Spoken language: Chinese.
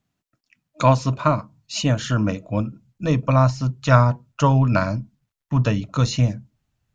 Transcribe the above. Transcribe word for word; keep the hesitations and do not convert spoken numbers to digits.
高斯帕县是美国内布拉斯加州南部的一个县。